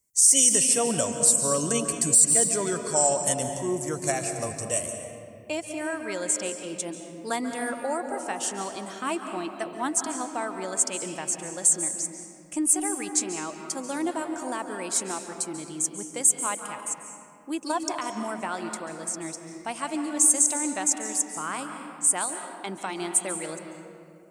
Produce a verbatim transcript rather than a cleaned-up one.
See the show notes for a link to schedule your call and improve your cash flow today. If you're a real estate agent, lender, or professional in High Point that wants to help our real estate investor listeners, consider reaching out to learn about collaboration opportunities with this podcast. We'd love to add more value to our listeners by having you assist our investors buy, sell, and finance their real estate.